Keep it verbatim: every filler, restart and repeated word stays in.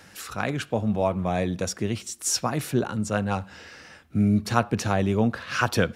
freigesprochen worden, weil das Gericht Zweifel an seiner Tatbeteiligung hatte.